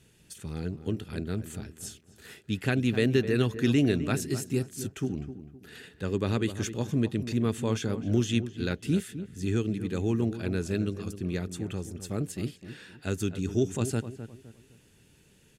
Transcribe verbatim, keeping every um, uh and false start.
Westfalen und Rheinland-Pfalz. Wie kann die Wende dennoch gelingen? Was ist jetzt zu tun? Darüber habe ich gesprochen mit dem Klimaforscher Mujib Latif. Sie hören die Wiederholung einer Sendung aus dem Jahr zweitausendzwanzig, also die Hochwasser...